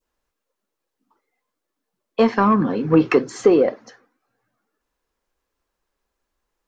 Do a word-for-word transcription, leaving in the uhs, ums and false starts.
If only we could see it.